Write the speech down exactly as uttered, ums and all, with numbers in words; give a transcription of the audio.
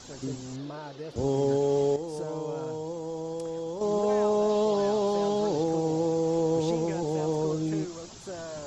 in my destiny. Oh, so uh, wow, that sounds really cool. Machine gun sounds cool too. Let's uh